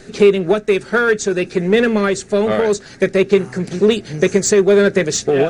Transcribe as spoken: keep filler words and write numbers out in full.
What they've heard, so they can minimize phone calls, that they can complete, they can say whether or not they've